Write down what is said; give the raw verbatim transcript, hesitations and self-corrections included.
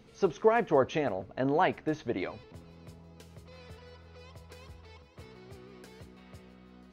Subscribe to our channel and like this video.